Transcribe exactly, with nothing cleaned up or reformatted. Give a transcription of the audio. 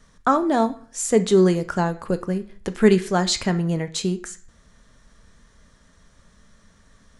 "Oh, no," said Julia Cloud quickly, the pretty flush coming in her cheeks.